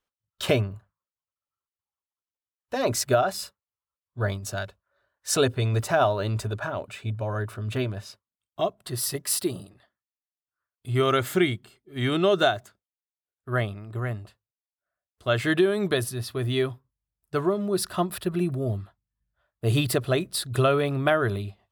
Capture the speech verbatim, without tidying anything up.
King. Thanks, Gus, Rain said, slipping the tell into the pouch he'd borrowed from Jameis. Up to sixteen. You're a freak, you know that. Rain grinned. Pleasure doing business with you. The room was comfortably warm, the heater plates glowing merrily